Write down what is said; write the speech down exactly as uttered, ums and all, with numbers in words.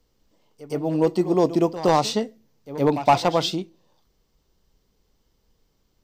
এবং নতিগুলো অতিরিক্ত আসে এবং পাশাপাশি